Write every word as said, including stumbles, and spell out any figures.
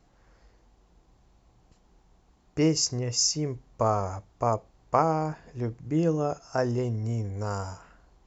песня симпа па па любила оленина